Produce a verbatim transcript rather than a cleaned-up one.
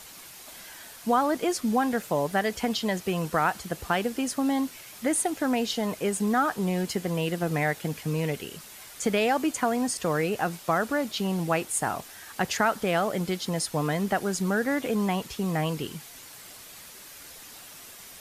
While it is wonderful that attention is being brought to the plight of these women, this information is not new to the Native American community. Today I'll be telling the story of Barbara Jean Whitesell, a Troutdale Indigenous woman that was murdered in nineteen ninety.